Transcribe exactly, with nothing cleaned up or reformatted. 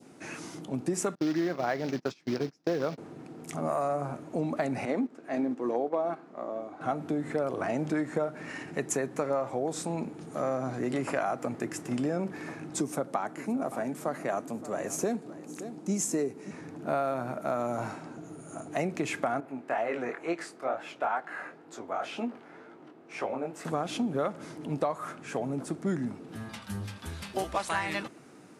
Und dieser Bügel war eigentlich das Schwierigste, ja. Uh, um ein Hemd, einen Pullover, uh, Handtücher, Leintücher et cetera, Hosen uh, jeglicher Art an Textilien zu verpacken auf einfache Art und Weise. Diese uh, uh, eingespannten Teile extra stark zu waschen, schonend zu waschen, ja, und auch schonend zu bügeln.